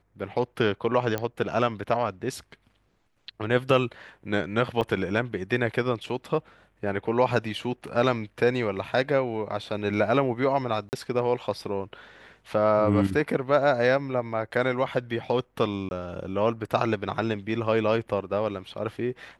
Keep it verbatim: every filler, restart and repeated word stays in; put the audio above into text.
بنحط كل واحد يحط القلم بتاعه على الديسك، ونفضل ن- نخبط الأقلام بإيدينا كده نشوطها. يعني كل واحد يشوط قلم تاني ولا حاجة، وعشان اللي قلمه بيقع من على الديسك ده هو الخسران. امم. فبفتكر بقى ايام لما كان الواحد بيحط ال- اللي هو البتاع اللي بنعلم بيه الهايلايتر ده، ولا مش عارف ايه،